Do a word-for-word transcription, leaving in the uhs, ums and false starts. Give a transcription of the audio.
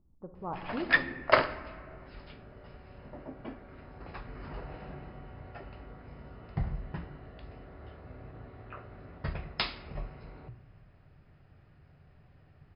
The plot deepens.